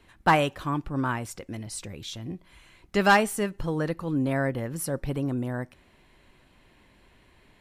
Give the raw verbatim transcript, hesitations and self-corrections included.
by a compromised administration. Divisive political narratives are pitting America.